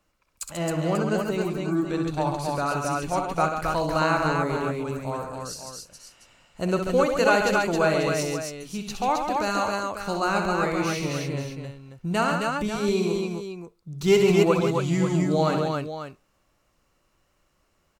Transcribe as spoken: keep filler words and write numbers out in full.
And one of the things Rubin talks about is he talked about collaborating with artists. And the point that I took away is he talked about collaboration not being getting what you want